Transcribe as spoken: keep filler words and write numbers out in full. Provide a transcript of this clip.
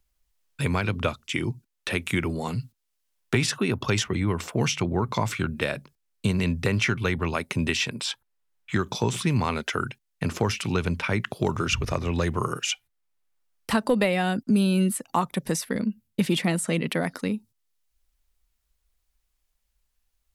They might abduct you, take you to one. Basically a place where you are forced to work off your debt in indentured labor-like conditions. You're closely monitored and forced to live in tight quarters with other laborers. Takobeya means octopus room, if you translate it directly.